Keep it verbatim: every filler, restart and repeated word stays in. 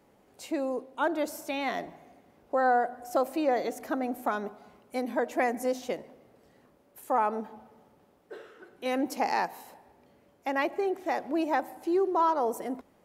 to understand where Sophia is coming from in her transition from M to F. And I think that we have few models in